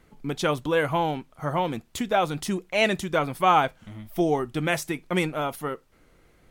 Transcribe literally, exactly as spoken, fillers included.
Michelle's Blair home, her home in two thousand two and in two thousand five mm-hmm. for domestic, I mean, uh, for